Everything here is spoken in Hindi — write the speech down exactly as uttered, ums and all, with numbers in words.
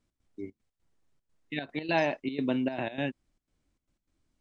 ये अकेला ये बंदा है।